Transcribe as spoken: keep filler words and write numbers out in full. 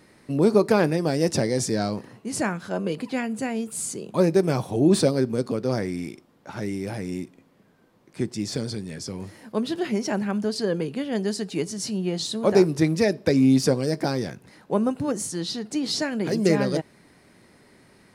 每一個家人喺埋一齊嘅時候，你想和每個家人在一起，我哋都咪好想佢哋每一個都係係係決志相信耶穌。我們是不是很想他們都是每個人都是決志信耶穌？我哋唔淨即係地上嘅一家人，我們不只是地上的一家人。